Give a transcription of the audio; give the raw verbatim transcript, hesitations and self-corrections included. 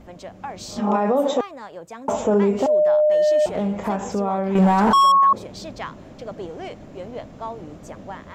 百分之二十。此外呢，有将近半数的北市选民希望看到其中当选市长，这个比率远远高于蒋万安。